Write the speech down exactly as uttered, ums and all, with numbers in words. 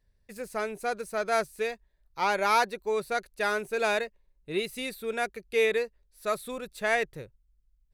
संसद सदस्य आ राजकोषक चांसलर ऋषि सुनक केर ससुर छथि।